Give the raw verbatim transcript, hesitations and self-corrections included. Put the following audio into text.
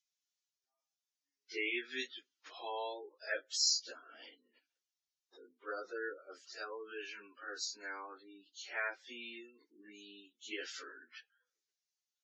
David Paul Epstein, the brother of television personality Kathie Lee Gifford.